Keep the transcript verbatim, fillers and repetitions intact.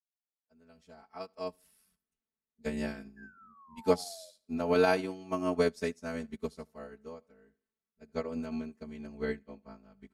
ano lang siya, out of ganyan. Because nawala yung mga websites namin because of our daughter. Nagkaroon naman kami ng Weird Pampanga.